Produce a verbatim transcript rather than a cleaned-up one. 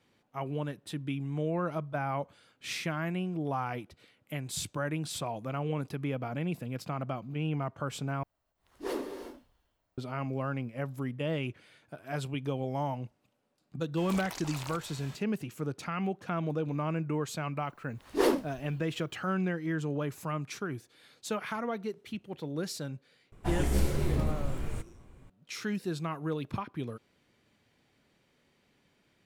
I want it to be more about shining light and spreading salt than I want it to be about anything. It's not about me, my personality, because I'm learning every day as we go along. But going back to these verses in Timothy, for the time will come when they will not endure sound doctrine, uh, and they shall turn their ears away from truth. So how do I get people to listen if uh, truth is not really popular?